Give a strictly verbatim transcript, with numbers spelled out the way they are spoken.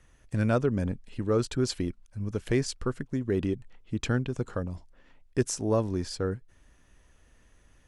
In another minute he rose to his feet, and with a face perfectly radiant, he turned to the colonel. "It's lovely, sir.